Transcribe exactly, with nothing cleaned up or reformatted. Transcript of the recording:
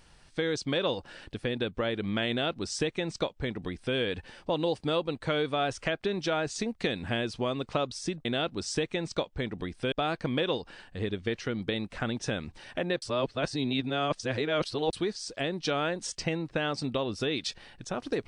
Ferris medal. Defender Braden Maynard was second, Scott Pendlebury third. While North Melbourne co-vice captain Jai Simpkin has won the club's Sid Maynard was second, Scott Pendlebury third. Barker medal ahead of veteran Ben Cunnington. And Nepsal Swifts and Giants ten thousand dollars each. It's after their